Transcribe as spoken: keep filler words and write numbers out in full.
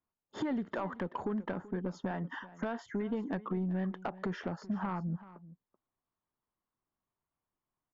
Hier liegt auch der Grund dafür, dass wir ein First Reading Agreement abgeschlossen haben.